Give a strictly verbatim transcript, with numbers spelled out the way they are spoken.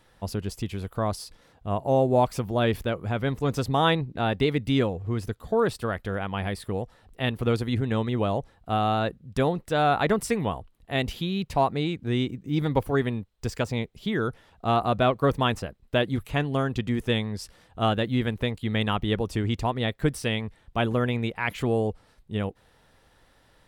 Also just teachers across uh, all walks of life that have influenced us. Mine, uh, David Deal, who is the chorus director at my high school. And for those of you who know me well, uh, don't uh, I don't sing well. And he taught me, the even before even discussing it here, uh, about growth mindset, that you can learn to do things uh, that you even think you may not be able to. He taught me I could sing by learning the actual, you know,